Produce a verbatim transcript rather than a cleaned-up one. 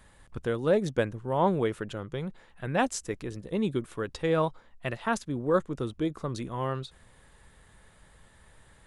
But their legs bend the wrong way for jumping, and that stick isn't any good for a tail, and it has to be worked with those big clumsy arms.